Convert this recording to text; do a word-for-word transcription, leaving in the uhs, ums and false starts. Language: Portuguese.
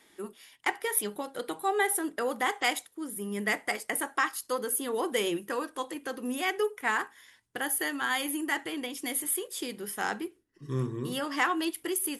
Eu- É porque assim, eu, co- eu tô começando, eu detesto cozinha, detesto essa parte toda assim, eu odeio. Então eu tô tentando me educar pra ser mais independente nesse sentido, sabe? E Uhum. eu realmente preciso.